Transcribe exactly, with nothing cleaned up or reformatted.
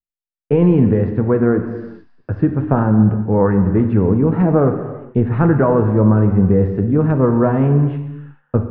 any investor, whether it's a super fund or an individual, you'll have a, if one hundred dollars of your money is invested, you'll have a range